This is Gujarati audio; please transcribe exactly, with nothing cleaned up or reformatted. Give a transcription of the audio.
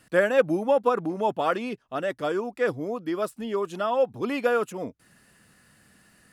તેણે બૂમો પર બૂમો પાડી અને કહ્યું કે હું દિવસની યોજનાઓ ભૂલી ગયો છું.